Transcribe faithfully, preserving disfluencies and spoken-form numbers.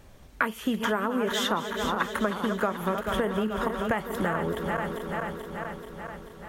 Aeth hi draw i'r siop ac mae hi'n gorfod prynu popeth nawr.